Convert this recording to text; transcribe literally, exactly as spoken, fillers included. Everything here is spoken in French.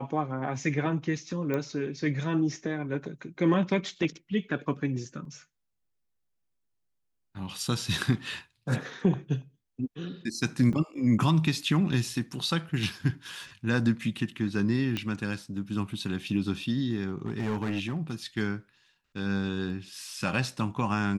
rapport à, à ces grandes questions-là, ce, ce grand mystère-là? Comment toi, tu t'expliques ta propre existence? Alors ça, c'est c'est une, une grande question et c'est pour ça que je, là, depuis quelques années, je m'intéresse de plus en plus à la philosophie et, et aux religions parce que euh, ça reste encore un